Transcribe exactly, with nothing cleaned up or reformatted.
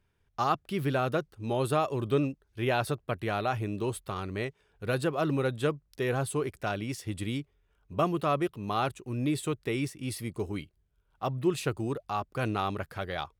آپ کی ولادت موضع اردن ریاست پٹیالہ ہندوستان میں رجب المرجب تیرہ سو اکتالیس ہجری بمطابق مارچ انیس سو تئیس عیسوی کو ہوئی عبد الشکور آپ کا نام رکھا گیا.